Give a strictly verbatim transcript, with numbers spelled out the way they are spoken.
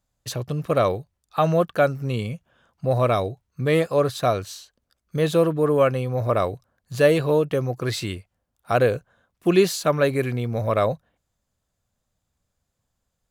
सावथुनफोराव आमोद कांतनि महराव मैं और चार्ल्स, मेजर बरुआनि महराव जय हो डेमोक्रेसी आरो पुलिस सामलायगिरिनि महराव